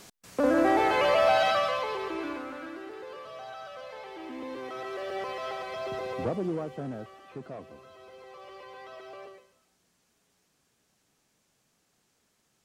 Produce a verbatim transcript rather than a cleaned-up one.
W S N S Chicago.